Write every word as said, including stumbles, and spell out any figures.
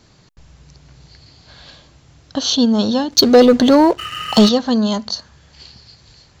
афина я тебя люблю а ева нет